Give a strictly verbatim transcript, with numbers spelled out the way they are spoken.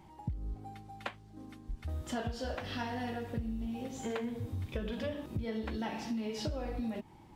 Tager du så highlighter på din næse? Mm. Gør du det? Vi har langs næseryggen, men